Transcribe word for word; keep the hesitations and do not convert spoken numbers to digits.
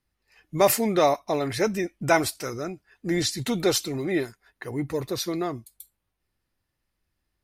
Va fundar a la Universitat d'Amsterdam l'Institut d'Astronomia, que avui porta el seu nom.